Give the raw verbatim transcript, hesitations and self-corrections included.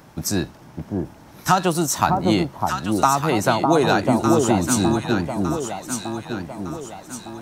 不治，不治。 它就是产业，搭配上未来预估数字。